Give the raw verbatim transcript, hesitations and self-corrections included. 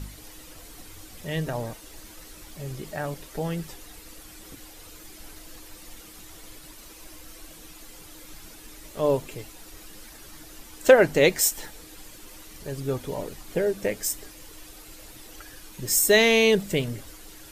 and our and the out point. Okay, third text. Let's go to our third text. The same thing.